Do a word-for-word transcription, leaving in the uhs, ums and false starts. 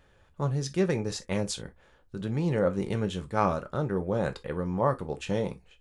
On his giving this answer, the demeanor of the image of God underwent a remarkable change.